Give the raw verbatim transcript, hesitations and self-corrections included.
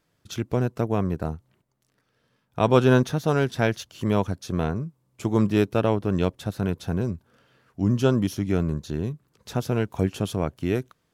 질 뻔했다고 합니다. 아버지는 차선을 잘 지키며 갔지만 조금 뒤에 따라오던 옆 차선의 차는 운전 미숙이었는지 차선을 걸쳐서 왔기에